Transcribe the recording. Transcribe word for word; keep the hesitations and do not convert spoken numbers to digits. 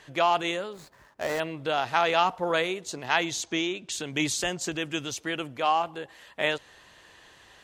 God is and uh, how He operates and how He speaks, and be sensitive to the Spirit of God. As